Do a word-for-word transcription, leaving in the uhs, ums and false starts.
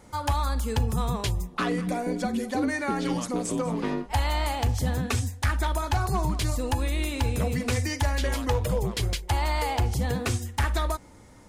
I want you home. I tell Jackie, girl, me nah use no stone. Action. At a bag of mood, sweet. Don't be make the girl them broke out. Action.